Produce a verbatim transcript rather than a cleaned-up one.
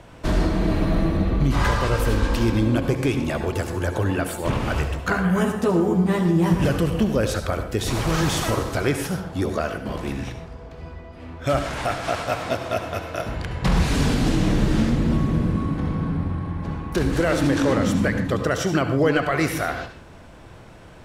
Mi caparazón tiene una pequeña bolladura con la forma de tu cara. Ha muerto un aliado. La tortuga es aparte, es igual, es fortaleza y hogar móvil. Tendrás mejor aspecto tras una buena paliza.